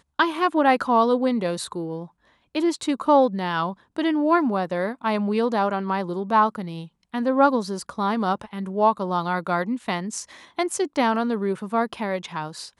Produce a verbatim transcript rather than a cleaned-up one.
I have what I call a window school. It is too cold now, but in warm weather I am wheeled out on my little balcony, and the Ruggleses climb up and walk along our garden fence and sit down on the roof of our carriage house.